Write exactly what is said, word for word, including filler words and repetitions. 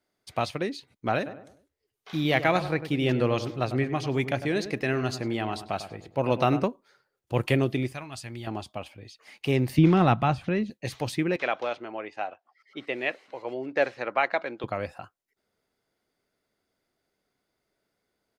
passphrase, ¿vale? Y acabas requiriendo los, las mismas ubicaciones que tener una semilla más passphrase. Por lo tanto, ¿por qué no utilizar una semilla más passphrase? Que encima la passphrase es posible que la puedas memorizar y tener como un tercer backup en tu cabeza.